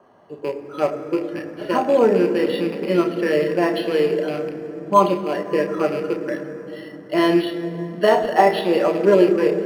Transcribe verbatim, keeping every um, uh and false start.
A couple organizations in Australia have actually um, quantified their carbon footprint, and that's actually a really great